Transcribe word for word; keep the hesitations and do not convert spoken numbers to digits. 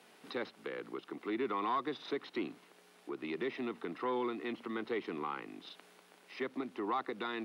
Test bed was completed on August sixteenth with the addition of control and instrumentation lines. Shipment to Rocketdyne